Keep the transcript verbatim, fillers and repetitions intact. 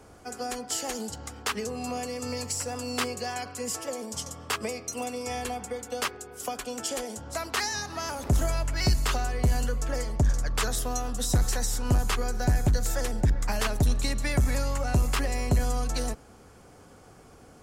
I'm gonna change. Little money make some nigga acting strange. Make money and I break the fucking chain. Someday I'ma throw a big party on the plane. I just wanna be successful, my brother have the fame. I love to keep it real, I don't play no game.